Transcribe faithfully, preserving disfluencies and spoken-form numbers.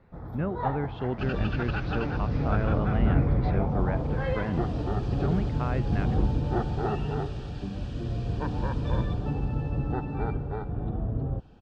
No other soldier enters so hostile a land, so bereft of friends. It's only Kai's natural.